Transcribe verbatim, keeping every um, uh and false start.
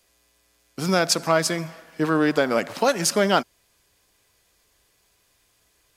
Isn't that surprising? You ever read that and you're like, what is going on?